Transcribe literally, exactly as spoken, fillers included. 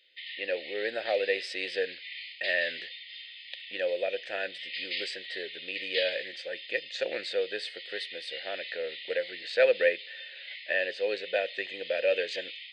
you know, we're in the holiday season, and, you know, a lot of times you listen to the media, and it's like, get so-and-so this for Christmas or Hanukkah or whatever you celebrate, and it's always about thinking about others. And